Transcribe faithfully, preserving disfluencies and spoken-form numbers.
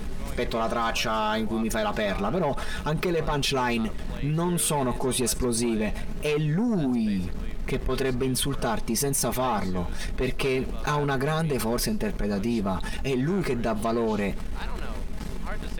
rispetto alla traccia in cui mi fai la perla, però anche le punchline non sono così esplosive. È lui che potrebbe insultarti senza farlo, perché ha una grande forza interpretativa, è lui che dà valore